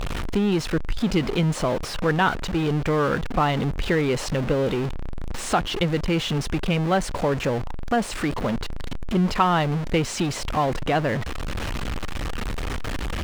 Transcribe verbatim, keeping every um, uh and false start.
These repeated insults were not to be endured by an imperious nobility. Such invitations became less cordial, less frequent. In time, they ceased altogether.